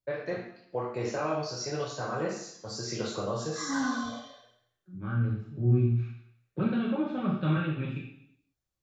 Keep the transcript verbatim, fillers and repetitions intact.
Verte porque estábamos haciendo unos tamales, no sé si los conoces. Tamales, uy. Cuéntame, ¿cómo son los tamales mexicanos?